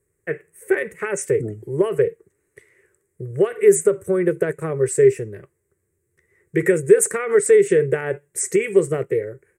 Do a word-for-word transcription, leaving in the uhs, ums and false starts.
and fantastic. Mm. Love it. What is the point of that conversation now? Because this conversation that Steve was not there,